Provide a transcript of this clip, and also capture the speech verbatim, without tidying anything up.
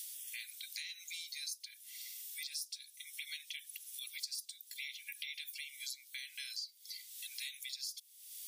and then we just uh, we just implemented or we just created a data frame using pandas, and then we just